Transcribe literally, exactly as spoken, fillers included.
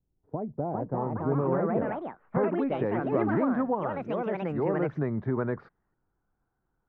Fight back, Fight back on Zoomer Radio. Radio. Heard weekdays from noon to one. You're listening, You're listening to an ex...